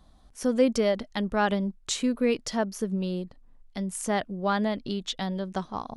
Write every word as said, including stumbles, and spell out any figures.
So they did, and brought in two great tubs of mead, and set one at each end of the hall.